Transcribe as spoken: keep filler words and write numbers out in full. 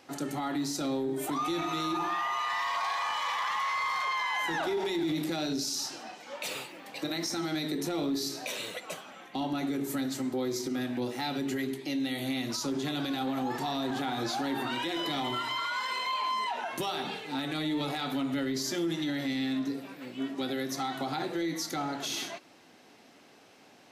after party, so forgive me. Forgive me because the next time I make a toast, all my good friends from Boyz two Men will have a drink in their hands. So gentlemen, I want to apologize right from the get-go. But I know you will have one very soon in your hand, whether it's Aqua Hydrate, Scotch,